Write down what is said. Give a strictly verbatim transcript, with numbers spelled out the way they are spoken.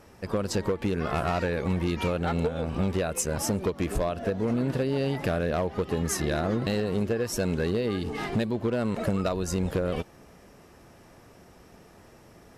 Orice copil are un viitor în, în viață. Sunt copii foarte buni între ei, care au potențial. Ne interesăm de ei, ne bucurăm când auzim că